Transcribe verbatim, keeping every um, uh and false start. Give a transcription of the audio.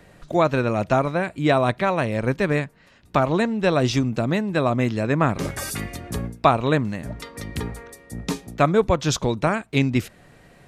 quatre de la tarda, i a la Cala R T V parlem de l'Ajuntament de l'Ametlla de Mar. Parlem-ne. També ho pots escoltar en diferents